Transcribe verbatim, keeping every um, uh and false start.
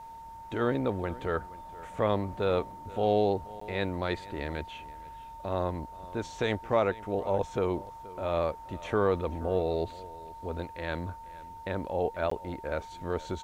During the winter, from the vole and mice damage, um, this same product will also uh, deter the moles with an M, M O L E S, versus